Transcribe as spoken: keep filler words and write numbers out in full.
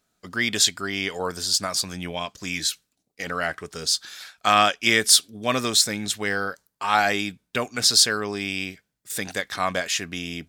agree, disagree, or this is not something you want, please interact with this. Uh, it's one of those things where I don't necessarily think that combat should be